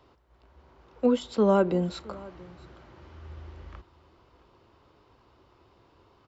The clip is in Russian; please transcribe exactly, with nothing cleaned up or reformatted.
усть лабинск